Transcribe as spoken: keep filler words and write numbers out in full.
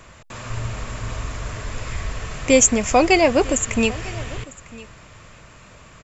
песня фогеля выпускник